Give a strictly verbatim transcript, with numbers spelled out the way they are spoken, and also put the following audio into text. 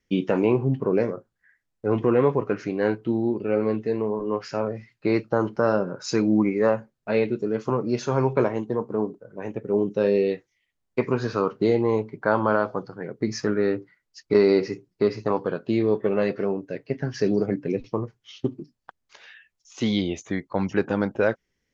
Y también es un problema. Es un problema porque al final tú realmente no, no sabes qué tanta seguridad hay en tu teléfono y eso es algo que la gente no pregunta. La gente pregunta eh, qué procesador tiene, qué cámara, cuántos megapíxeles, qué, si- qué sistema operativo, pero nadie pregunta qué tan seguro es el teléfono. Sí, estoy completamente de acuerdo.